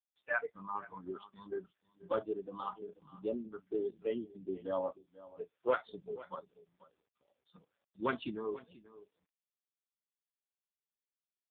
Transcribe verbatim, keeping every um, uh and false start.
staffing amount on your standard budgeted amount. Then the then you can develop a flexible budget. So once you know